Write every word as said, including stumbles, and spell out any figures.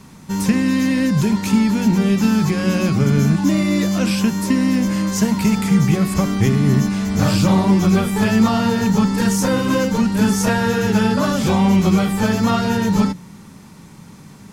D'un qui venait de guerre, les acheté cinq écus bien frappés. La jambe me fait mal, Boutessel, Boutessel, la jambe me fait mal, Boutessel.